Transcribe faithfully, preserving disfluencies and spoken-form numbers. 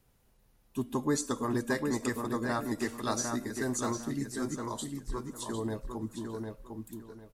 Tutto questo con le tecniche fotografiche classiche, senza l'utilizzo di post-produzione o computer.